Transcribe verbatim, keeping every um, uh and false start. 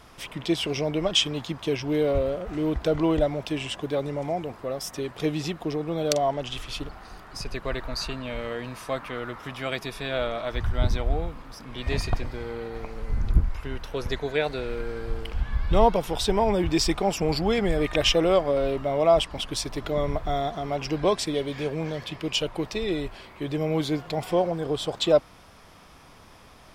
Difficulté sur ce genre de match, c'est une équipe qui a joué euh, le haut de tableau et la montée jusqu'au dernier moment, donc voilà, c'était prévisible qu'aujourd'hui on allait avoir un match difficile. C'était quoi les consignes euh, une fois que le plus dur était fait euh, avec le un zéro? L'idée c'était de ne plus trop se découvrir de... Non, pas forcément, on a eu des séquences où on jouait, mais avec la chaleur, euh, ben voilà, je pense que c'était quand même un, un match de boxe et il y avait des rounds un petit peu de chaque côté et il y a eu des moments où ils étaient temps fort, on est ressorti à